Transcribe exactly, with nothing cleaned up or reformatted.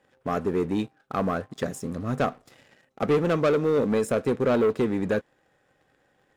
මාධ්‍යවේදී අමල් ජයසිංහ මහතා. අපි එහෙනම් බලමු මේ සතිය පුරා ලෝකයේ විවිධ